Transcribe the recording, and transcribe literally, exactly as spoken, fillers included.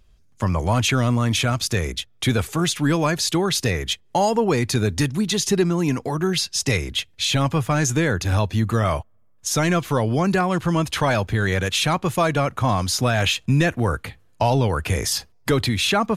From the launch your online shop stage, to the first real-life store stage, all the way to the did we just hit a million orders stage, Shopify's there to help you grow. Sign up for a one dollar per month trial period at shopify.com slash network, all lowercase. Go to shopify